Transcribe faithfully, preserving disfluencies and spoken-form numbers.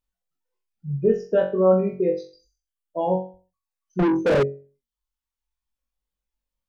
This pepperoni tastes of food fight.